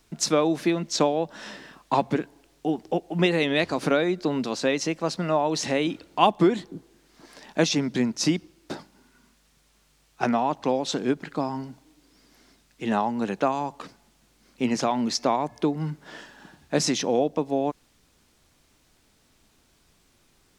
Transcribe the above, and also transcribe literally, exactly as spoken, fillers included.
zwölf und so. Aber und, und wir haben mega Freude und was weiß ich, was wir noch alles haben. Aber es ist im Prinzip ein nahtloser Übergang in einen anderen Tag, in ein anderes Datum. Es ist oben geworden.